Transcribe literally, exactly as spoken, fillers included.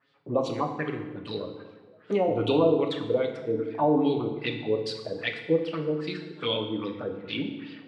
Omdat ze macht hebben in de dollar. Ja. De dollar wordt gebruikt in alle mogelijke import- en exporttransacties, zoals bijvoorbeeld tangerine.